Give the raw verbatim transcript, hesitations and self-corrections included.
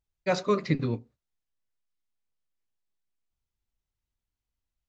Ascolti tu.